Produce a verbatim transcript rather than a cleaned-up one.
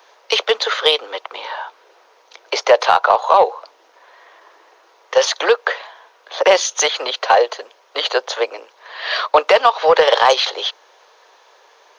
Ich bin zufrieden mit mir. Ist der Tag auch rau? Das Glück lässt sich nicht halten, nicht erzwingen. Und dennoch wurde reichlich